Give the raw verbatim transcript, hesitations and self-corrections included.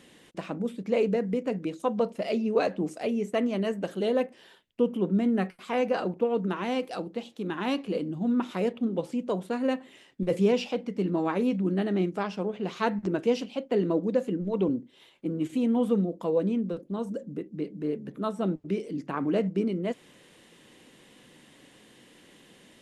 انت هتبص تلاقي باب بيتك بيخبط في اي وقت وفي اي ثانيه، ناس داخلالك تطلب منك حاجه او تقعد معاك او تحكي معاك، لان هم حياتهم بسيطه وسهله، ما فيهاش حته المواعيد وان انا ما ينفعش اروح لحد، ما فيهاش الحته اللي موجوده في المدن ان في نظم وقوانين بتنظم بتنظم التعاملات بين الناس.